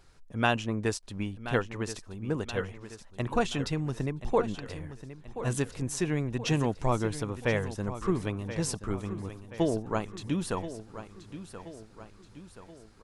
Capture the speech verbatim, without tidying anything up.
imagining this to be characteristically military, and questioned him with an important air, as if considering the general progress of affairs and approving and disapproving with full right to do so.